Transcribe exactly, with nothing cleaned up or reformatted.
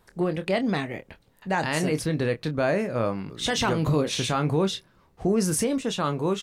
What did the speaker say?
going to get married. That's and it. It's been directed by um, Shashank Ghosh. Shashank Ghosh, who is the same Shashank Ghosh